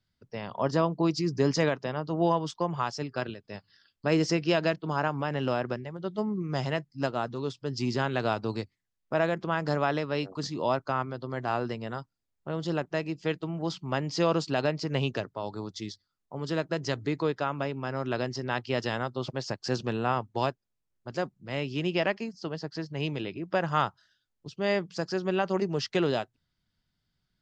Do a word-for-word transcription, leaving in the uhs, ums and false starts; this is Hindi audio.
करते हैं और जब हम कोई चीज दिल से करते हैं ना तो वो हम उसको हम हासिल कर लेते हैं। भाई जैसे कि अगर तुम्हारा मन है लॉयर बनने में तो तुम मेहनत लगा दोगे, उसमें जी जान लगा दोगे। पर अगर तुम्हारे घर वाले वही किसी और काम में तुम्हें डाल देंगे ना, भाई मुझे लगता है कि फिर तुम उस मन से और उस लगन से नहीं कर पाओगे वो चीज। और मुझे लगता है जब भी कोई काम भाई मन और लगन से ना किया जाए ना तो उसमें सक्सेस मिलना बहुत, मतलब मैं ये नहीं कह रहा कि तुम्हें सक्सेस नहीं मिलेगी, पर हाँ उसमें सक्सेस मिलना थोड़ी मुश्किल हो जाती